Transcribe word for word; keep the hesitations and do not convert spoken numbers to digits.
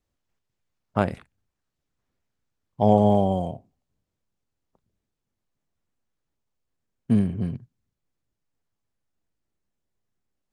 はい。ああ、うんうん。